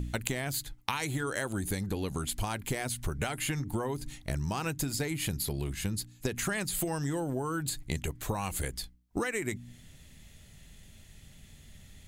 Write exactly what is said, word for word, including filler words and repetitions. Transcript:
Podcast, I Hear Everything delivers podcast production, growth, and monetization solutions that transform your words into profit. Ready to